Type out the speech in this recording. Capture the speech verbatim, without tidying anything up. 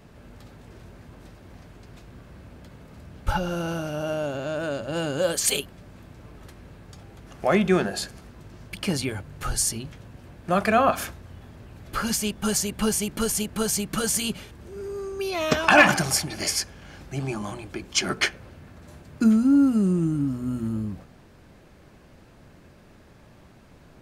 Pussy. Why are you doing this? Because you're a pussy. Knock it off. Pussy, pussy, pussy, pussy, pussy, pussy. Meow. I don't have to listen to this. Leave me alone, you big jerk. Ooh.